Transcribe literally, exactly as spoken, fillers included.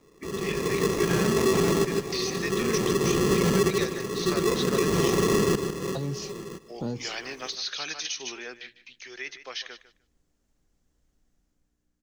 Evet. Yani nasıl Scarlet Witch olur ya? Bir, bir göreydik başka.